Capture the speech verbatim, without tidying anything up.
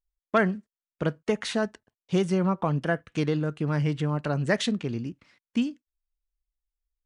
पण प्रत्यक्षात हे जेव्हा कॉन्ट्रॅक्ट केलेलं किंवा हे जेव्हा ट्रान्झॅक्शन केलेली ती